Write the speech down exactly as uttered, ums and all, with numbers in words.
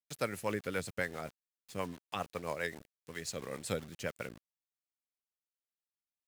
kostar du får lite lösa pengar som arton-åring på vissa områden så är det du köper en